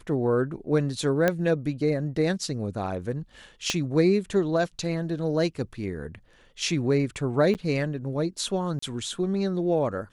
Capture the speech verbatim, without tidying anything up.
Afterward, when Tsarevna began dancing with Ivan, she waved her left hand and a lake appeared. She waved her right hand and white swans were swimming in the water.